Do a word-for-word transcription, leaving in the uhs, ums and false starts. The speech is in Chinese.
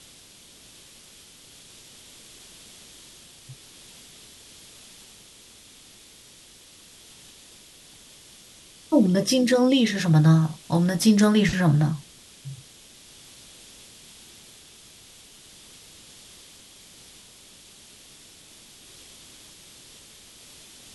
那我们的竞争力是什么呢？我们的竞争力是什么呢？